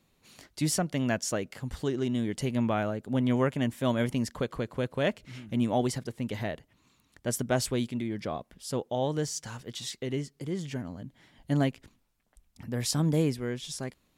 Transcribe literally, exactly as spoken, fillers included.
do something that's like completely new. You're taken by like when you're working in film, everything's quick, quick, quick, quick, mm-hmm. and you always have to think ahead. That's the best way you can do your job. So all this stuff, it just it is it is adrenaline, and like there's some days where it's just like